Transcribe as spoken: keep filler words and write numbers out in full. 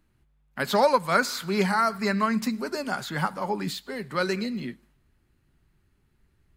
It's all of us. We have the anointing within us. You have the Holy Spirit dwelling in you.